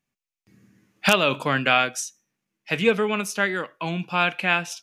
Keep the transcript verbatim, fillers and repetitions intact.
Hello, corn dogs. Have you ever wanted to start your own podcast